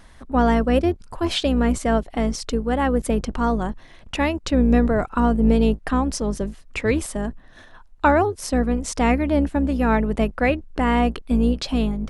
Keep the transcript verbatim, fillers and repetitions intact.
While I waited, questioning myself as to what I would say to Paula, trying to remember all the many counsels of Teresa, our old servant staggered in from the yard with a great bag in each hand.